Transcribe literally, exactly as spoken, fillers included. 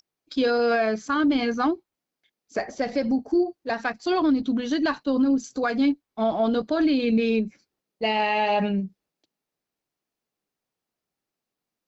qui a cent maisons, ça, ça fait beaucoup. La facture, on est obligé de la retourner aux citoyens. On n'a pas les... les la,